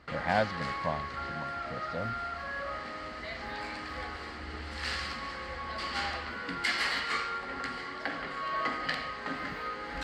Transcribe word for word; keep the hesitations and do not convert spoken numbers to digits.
There has been a closet to Monte Cristo.